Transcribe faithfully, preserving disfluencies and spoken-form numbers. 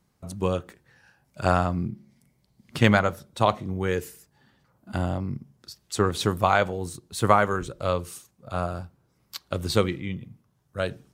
book um, came out of talking with um, sort of survivals survivors of uh, of the Soviet Union, right?